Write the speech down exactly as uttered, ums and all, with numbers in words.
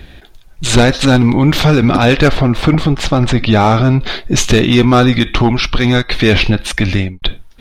Seit seinem Unfall im Alter von fünfundzwanzig Jahren ist der ehemalige Turmspringer querschnittsgelähmt.